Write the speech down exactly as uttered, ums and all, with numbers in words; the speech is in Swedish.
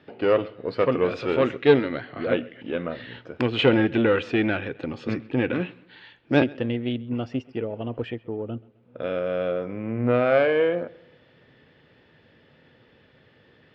Öl och sätter Folk, oss... Alltså folköl nu med? Jajamän. Och så kör ni lite lörs i närheten och så mm. sitter ni där. Men... Sitter ni vid nazistgravarna på kyrkogården? Uh, nej...